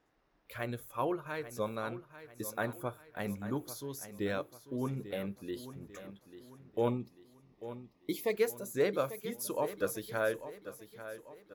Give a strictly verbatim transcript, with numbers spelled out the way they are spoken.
keine Faulheit, sondern ist einfach ein Luxus der unendlichen Güte. Und ich vergesse das selber viel zu oft, dass ich halt